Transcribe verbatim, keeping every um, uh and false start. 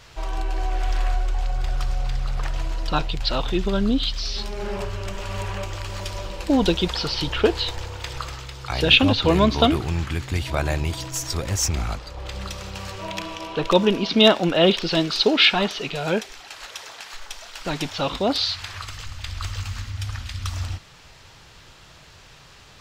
Da gibt's auch überall nichts. Oh, da gibt's das Secret. Sehr schön, das holen wir uns dann. Unglücklich, weil er nichts zu essen hat. Der Goblin ist mir, um ehrlich zu sein, so scheißegal. Da gibt's auch was.